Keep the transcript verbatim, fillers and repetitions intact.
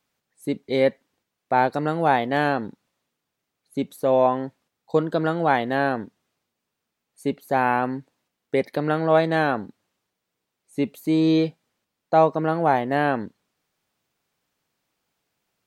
สิบเอ็ดปลากำลังว่ายน้ำสิบสองคนกำลังว่ายน้ำสิบสามเป็ดกำลังลอยน้ำสิบสี่เต่ากำลังว่ายน้ำ